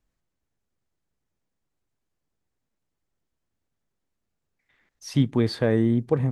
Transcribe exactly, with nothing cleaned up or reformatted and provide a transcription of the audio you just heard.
Sí, pues ahí, por ejemplo,